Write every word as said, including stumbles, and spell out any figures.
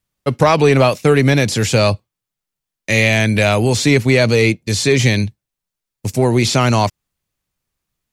uh, probably in about thirty minutes or so. And uh, we'll see if we have a decision before we sign off.